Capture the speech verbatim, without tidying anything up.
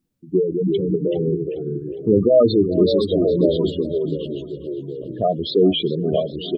Regardless of resistance, conversation, conversation,